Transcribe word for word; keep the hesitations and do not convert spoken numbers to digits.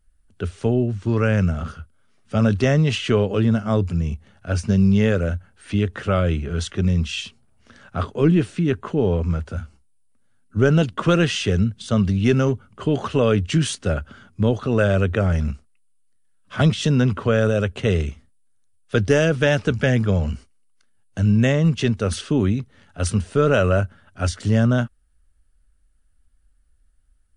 de fó bhúrénach, van a daine seo olína Albany as na niera fia crai os gyninch, ach olja fia cór mata. Renad cuira sin san de yino cóchlói justa móchal ar a gain. Hang sin den quail ar a cé. Fa der vet a begón, an nen jint as fui as an furella as gliana